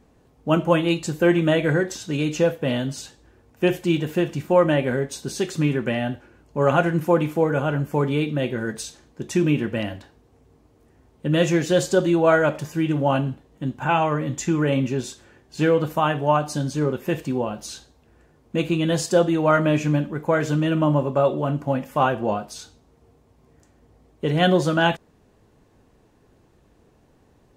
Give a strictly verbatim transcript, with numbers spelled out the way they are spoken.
one point eight to thirty megahertz, the H F bands, fifty to fifty-four megahertz, the six meter band, or one forty-four to one forty-eight megahertz, the two meter band. It measures S W R up to three to one and power in two ranges, zero to five watts and zero to fifty watts. Making an S W R measurement requires a minimum of about one point five watts. It handles a max